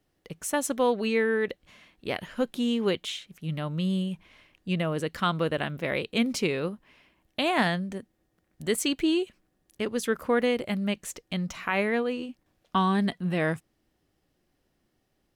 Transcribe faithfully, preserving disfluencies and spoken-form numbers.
accessible, weird, yet hooky, which, if you know me, you know is a combo that I'm very into. And this E P, it was recorded and mixed entirely on their